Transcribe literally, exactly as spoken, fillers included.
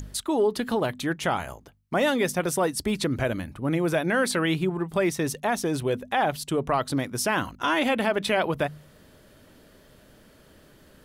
School to collect your child. My youngest had a slight speech impediment. When he was at nursery, he would replace his S's with F's to approximate the sound. I had to have a chat with the